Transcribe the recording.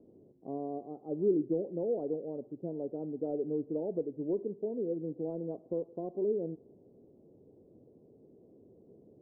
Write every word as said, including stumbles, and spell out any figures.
Uh, I really don't know. I don't want to pretend like I'm the guy that knows it all, but it's working for me. Everything's lining up per- properly, and